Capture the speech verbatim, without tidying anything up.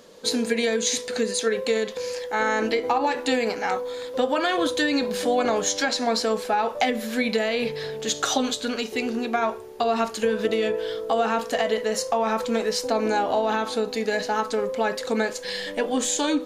some videos just because it's really good, and it, I like doing it now. But when I was doing it before, when I was stressing myself out every day, just constantly thinking about, oh, I have to do a video, oh, I have to edit this, oh, I have to make this thumbnail, oh, I have to do this, I have to reply to comments, it was so